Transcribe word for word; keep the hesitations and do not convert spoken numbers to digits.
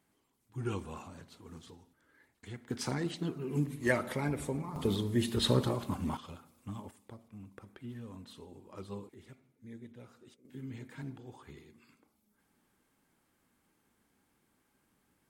Buddha-Wahrheit oder so. Ich habe gezeichnet und ja, kleine Formate, so wie ich das heute auch noch mache, ne, auf Pappen und Papier und so. Also ich habe mir gedacht, ich will mir hier keinen Bruch heben.